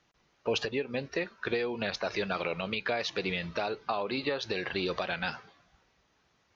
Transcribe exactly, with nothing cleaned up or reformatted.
Posteriormente creó una estación agronómica experimental a orillas del río Paraná.